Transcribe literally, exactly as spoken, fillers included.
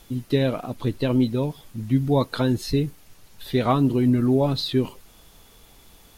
Iter après Thermidor, Dubois-Crancé fait rendre une loi sur